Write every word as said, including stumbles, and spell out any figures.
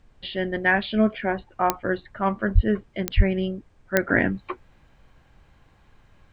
the National Trust offers conferences and training programs.